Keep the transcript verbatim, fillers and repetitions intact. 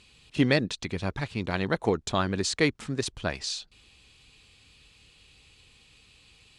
He meant to get her packing done in record time and escape from this place.